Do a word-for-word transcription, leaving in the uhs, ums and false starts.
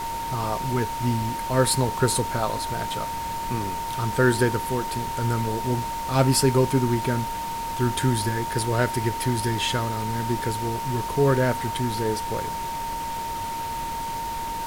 uh, with the Arsenal Crystal Palace matchup mm. on Thursday the fourteenth, and then we'll, we'll obviously go through the weekend through Tuesday, because we'll have to give Tuesday's shout on there because we'll record after Tuesday is played.